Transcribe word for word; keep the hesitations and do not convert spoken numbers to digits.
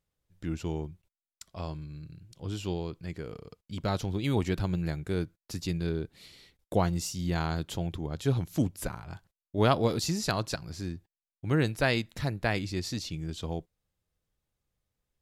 比如说，嗯，我是说那个以巴冲突，因为我觉得他们两个之间的关系啊、冲突啊，就很复杂啦。我要我其实想要讲的是，我们人在看待一些事情的时候，